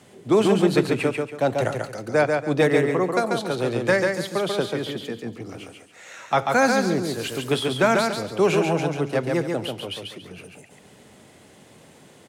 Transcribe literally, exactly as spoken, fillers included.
должен быть заключен контракт. Когда ударили по рукам и сказали, да, этот спрос соответствует этому предложению. Оказывается, что государство тоже может быть объектом спроса и предложения.